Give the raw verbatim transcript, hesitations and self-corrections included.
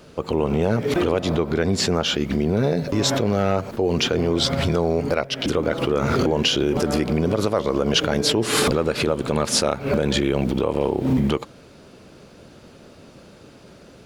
Kolonia prowadzi do granicy naszej gminy. Jest to na połączeniu z gminą Raczki. Droga, która łączy te dwie gminy, bardzo ważna dla mieszkańców. Lada chwila wykonawca będzie ją budował do